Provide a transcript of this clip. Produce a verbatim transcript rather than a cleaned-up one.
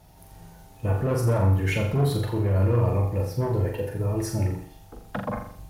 La place d'armes du château se trouvait alors à l'emplacement de la cathédrale Saint-Louis.